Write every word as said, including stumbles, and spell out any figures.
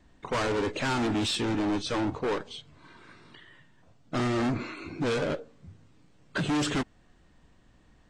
require that a county be sued in its own courts. Um, the Hughes Company